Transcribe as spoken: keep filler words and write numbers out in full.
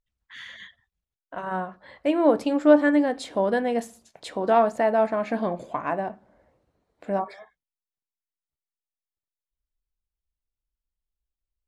啊，因为我听说它那个球的那个球道赛道上是很滑的，不知道是。